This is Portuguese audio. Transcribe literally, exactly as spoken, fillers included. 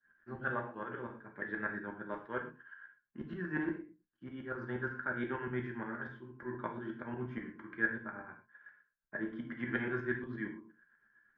no relatório, ela é capaz de analisar o relatório e dizer que as vendas caíram no mês de março por causa de tal motivo, porque a, a, a equipe de vendas reduziu.